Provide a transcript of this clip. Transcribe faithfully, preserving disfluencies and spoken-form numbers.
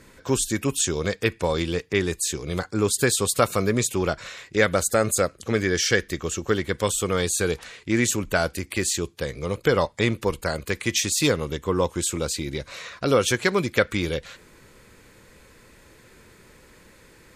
Costituzione e poi le elezioni. Ma lo stesso Staffan de Mistura è abbastanza, come dire, scettico su quelli che possono essere i risultati che si ottengono, però è importante che ci siano dei colloqui sulla Siria. Allora cerchiamo di capire